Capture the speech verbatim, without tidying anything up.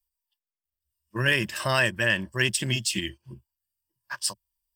Great. Hi, Ben. Great to meet you. Absolutely.